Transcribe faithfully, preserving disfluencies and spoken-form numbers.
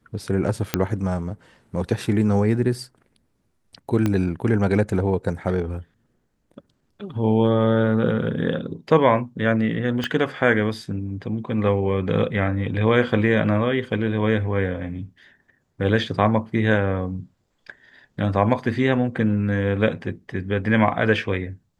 بس للاسف الواحد ما ما ما اتاحش ليه ان هو يدرس كل ال... كل المجالات اللي هو كان حاببها. هو طبعا يعني هي المشكلة في حاجة، بس إن انت ممكن لو ده يعني الهواية خليها، انا رأيي خلي الهواية هواية يعني، بلاش تتعمق فيها. يعني تعمقت فيها ممكن آه، لا تت- تبقى الدنيا معقدة شوية.